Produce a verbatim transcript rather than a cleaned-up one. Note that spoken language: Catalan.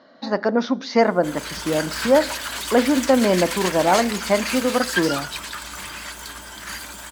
En cas que no s'observen deficiències, l'Ajuntament atorgarà la llicència d'obertura.